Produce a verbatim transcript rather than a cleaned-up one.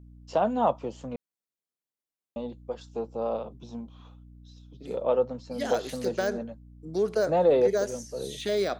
Sen ne yapıyorsun ilk başta da bizim aradım senin Ya başında işte ben cümlenin. burada Nereye yatırıyorsun biraz parayı? şey yap